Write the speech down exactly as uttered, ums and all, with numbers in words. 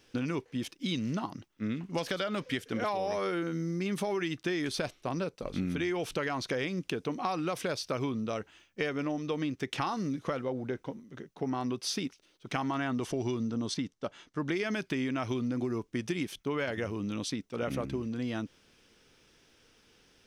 en uppgift innan. Mm. Vad ska den uppgiften bestå? Ja, min favorit är ju sättandet. Alltså. Mm. För det är ofta ganska enkelt. De allra flesta hundar, även om de inte kan själva ordet kommandot sitt, så kan man ändå få hunden att sitta. Problemet är ju när hunden går upp i drift, då vägrar hunden att sitta därför mm. att hunden egentligen